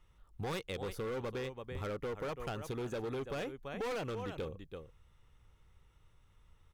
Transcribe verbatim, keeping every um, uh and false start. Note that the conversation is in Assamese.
মই এবছৰৰ বাবে ভাৰতৰ পৰা ফ্ৰান্সলৈ যাবলৈ পাই বৰ আনন্দিত।